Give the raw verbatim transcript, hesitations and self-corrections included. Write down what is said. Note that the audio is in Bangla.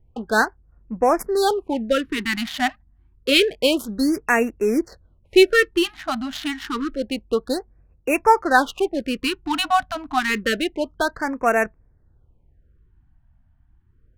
Pragya, Bosnian football federation N F B I H ফিফার তিন সদস্যের সভাপতিত্বকে একক রাষ্ট্রপতিতে পরিবর্তন করার দাবি প্রত্যাখ্যান করার